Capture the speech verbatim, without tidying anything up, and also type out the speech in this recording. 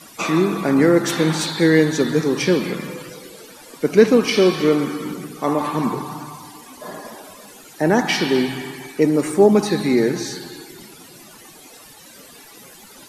you and your experience of little children. But little children are not humble. And actually, in the formative years,